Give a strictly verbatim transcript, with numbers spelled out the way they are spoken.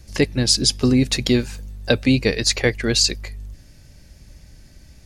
Thickness is believed to give a biga its characteristic.